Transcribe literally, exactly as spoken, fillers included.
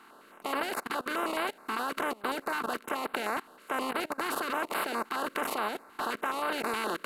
ASW ने मात्र दूटा बच्चा के संदिग्ध सड़क संपर्क से हटाओल गेल।